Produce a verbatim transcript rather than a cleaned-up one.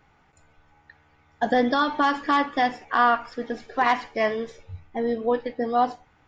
Other no-prize contests asked readers questions and rewarded the most